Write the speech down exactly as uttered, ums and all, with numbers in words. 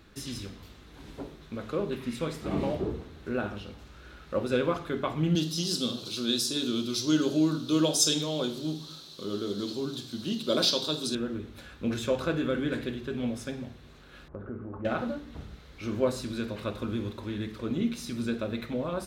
décision. D'accord ? Définition extrêmement large. Alors vous allez voir que par mimétisme, je vais essayer de, de jouer le rôle de l'enseignant et vous, euh, le, le rôle du public. Ben là, je suis en train de vous évaluer. Donc je suis en train d'évaluer la qualité de mon enseignement. Parce que je vous regarde, je vois si vous êtes en train de relever votre courrier électronique, si vous êtes avec moi,